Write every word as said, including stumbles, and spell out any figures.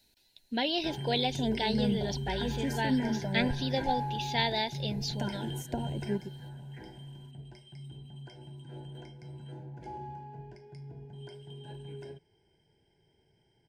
Varias escuelas en calles de los Países Bajos han sido bautizadas en su honor.